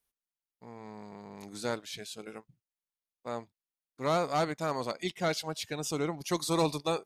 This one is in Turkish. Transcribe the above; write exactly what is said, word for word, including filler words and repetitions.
Hmm, güzel bir şey soruyorum. Tamam. Bra abi tamam o zaman. İlk karşıma çıkanı soruyorum. Bu çok zor olduğundan